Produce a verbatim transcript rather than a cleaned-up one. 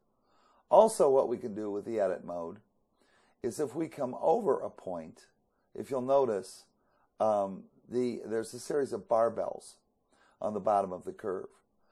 Also, what we can do with the edit mode is if we come over a point, if you'll notice, um, the, there's a series of barbells on the bottom of the curve.